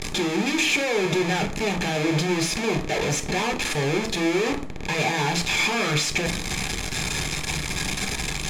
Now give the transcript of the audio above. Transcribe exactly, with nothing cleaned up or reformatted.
Do you sure do not think I would use meat that was doubtful, do you? I asked, horror-stricken.